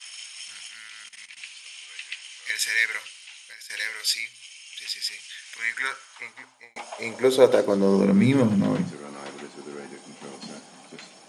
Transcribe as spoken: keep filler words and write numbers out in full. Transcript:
El cerebro, el cerebro, sí, sí, sí, sí. Porque inclu- inclu- incluso hasta cuando dormimos, ¿no?